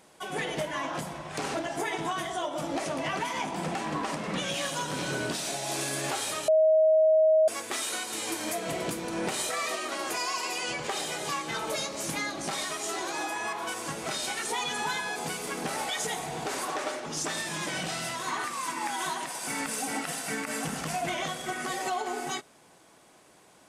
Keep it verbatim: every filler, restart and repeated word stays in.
Pretty tonight, but the pretty part is over. So now ready? Here you go. Can I say this one? Listen. Never